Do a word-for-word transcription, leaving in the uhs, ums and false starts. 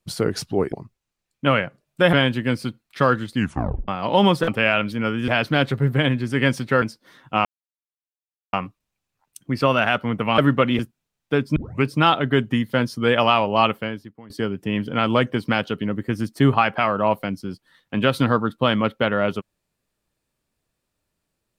to exploit them. No, yeah. They have advantage against the Chargers. Uh, almost Davante Adams, you know, they has matchup advantages against the Chargers. Uh, um, we saw that happen with Devon. Everybody, that's it's not a good defense, so they allow a lot of fantasy points to the other teams. And I like this matchup, you know, because it's two high-powered offenses, and Justin Herbert's playing much better as a